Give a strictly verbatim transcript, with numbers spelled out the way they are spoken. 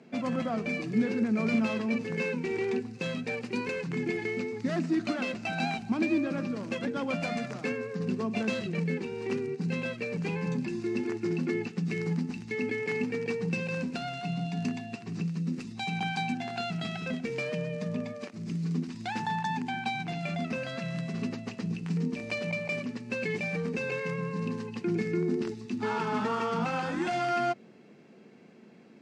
Popedal, living in Orinalo. K Secret, Managing Director, Better West Africa. God bless you.